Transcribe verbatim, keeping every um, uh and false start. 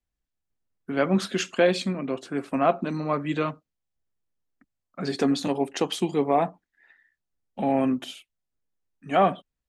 Bewerbungsgesprächen und auch Telefonaten immer mal wieder, als ich damals noch auf Jobsuche war. Und ja,